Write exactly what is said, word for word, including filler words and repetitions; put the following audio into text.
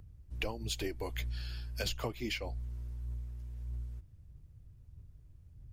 Domesday Book as Coggeshall.